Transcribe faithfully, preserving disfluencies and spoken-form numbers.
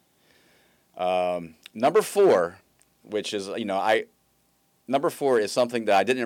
Um, number four, which is, you know, I, number four is something that I didn't